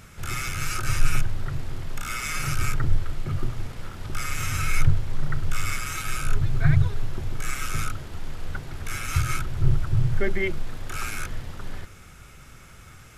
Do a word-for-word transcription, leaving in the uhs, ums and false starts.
Could be.